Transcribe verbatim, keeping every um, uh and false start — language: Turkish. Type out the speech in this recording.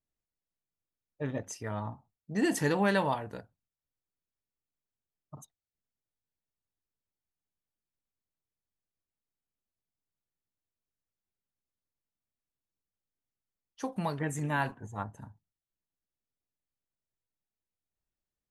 Evet ya. Bir de Telenovela vardı. Çok magazineldi zaten.